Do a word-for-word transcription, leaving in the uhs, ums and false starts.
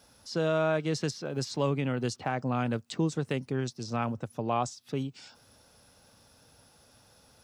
So uh, I guess this uh, this slogan or this tagline of tools for thinkers designed with a philosophy